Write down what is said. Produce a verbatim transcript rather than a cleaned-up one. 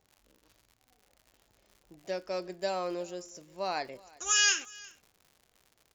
да когда он уже свалит